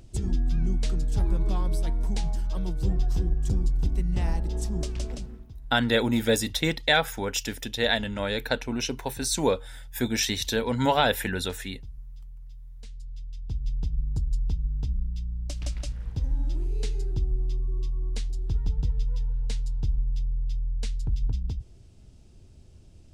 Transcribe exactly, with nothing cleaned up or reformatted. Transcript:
Duke Nukem, dropping bombs like Putin. I'm a rude crew dude with an attitude. An der Universität Erfurt stiftete er eine neue katholische Professur für Geschichte und Moralphilosophie.